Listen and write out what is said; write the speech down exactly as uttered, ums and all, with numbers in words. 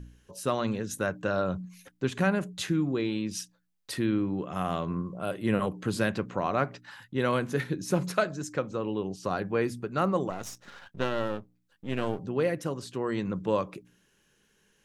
selling is that uh, there's kind of two ways to, um, uh, you know, present a product, you know, and sometimes this comes out a little sideways, but nonetheless, the, you know, the way I tell the story in the book